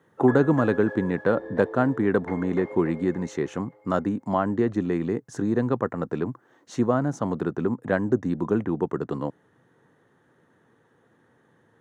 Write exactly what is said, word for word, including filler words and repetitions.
കുടക് മലകൾ പിന്നിട്ട് ഡക്കാൻ പീഠഭൂമിയിലേക്ക് ഒഴുകിയതിനു ശേഷം നദി മാണ്ഡ്യ ജില്ലയിലെ ശ്രീരംഗപട്ടണത്തിലും ശിവാന സമുദ്രത്തിലും രണ്ട് ദ്വീപുകൾ രൂപപ്പെടുത്തുന്നു.